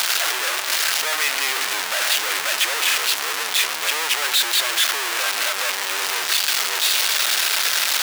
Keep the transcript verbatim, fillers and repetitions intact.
Well, I mean, the, the met, well, you met George first of all, didn't you? George went to the same school, and, and then there was, there was